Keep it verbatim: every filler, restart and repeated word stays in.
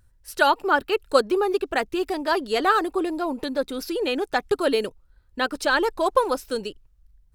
Stock market కొద్దిమందికి ప్రత్యేకంగా ఎలా అనుకూలంగా ఉంటుందో చూసి నేను తట్టుకోలేను. నాకు చాలా కోపం వస్తుంది.